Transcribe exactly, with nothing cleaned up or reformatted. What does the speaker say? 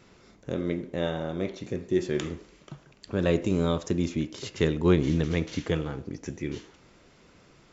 uh Mac uh McChicken taste already well I think after this we shall go and eat the McChicken lah Mister Thiru